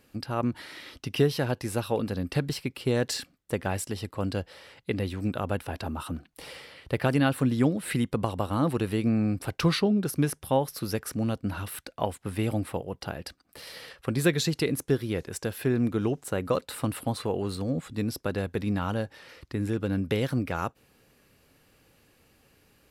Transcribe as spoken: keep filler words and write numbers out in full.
haben. Die Kirche hat die Sache unter den Teppich gekehrt. Der Geistliche konnte in der Jugendarbeit weitermachen. Der Kardinal von Lyon, Philippe Barbarin, wurde wegen Vertuschung des Missbrauchs zu sechs Monaten Haft auf Bewährung verurteilt. Von dieser Geschichte inspiriert ist der Film Gelobt sei Gott von François Ozon, für den es bei der Berlinale den Silbernen Bären gab.